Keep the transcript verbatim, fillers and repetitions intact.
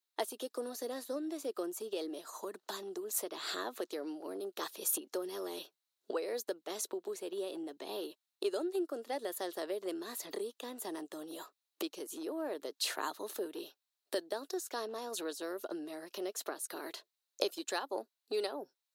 Así que conocerás dónde se consigue el mejor pan dulce to have with your morning cafecito en L A. Where's the best pupusería in the Bay? Y dónde encontrar la salsa verde más rica en San Antonio. Because you're the travel foodie. The Delta SkyMiles Reserve American Express card. If you travel, you know.